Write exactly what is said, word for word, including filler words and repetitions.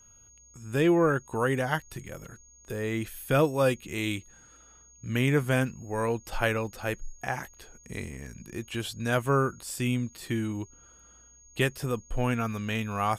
they were a great act together. They felt like a main event world title type act, and it just never seemed to get to the point on the main ro-